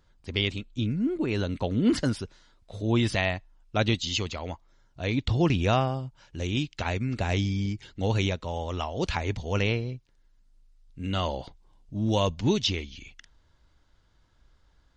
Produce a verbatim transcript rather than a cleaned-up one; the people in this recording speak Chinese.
这边一听英国人工程师，可以噻，那就继续叫嘛。哎，托尼啊，你介唔介意我係一個老太婆呢？ No， 我不介意。